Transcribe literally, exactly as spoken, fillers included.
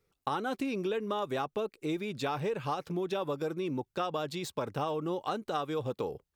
આનાથી ઇંગ્લેન્ડમાં વ્યાપક એવી જાહેર હાથમોજા વગરની મુક્કાબાજી સ્પર્ધાઓનો અંત આવ્યો હતો.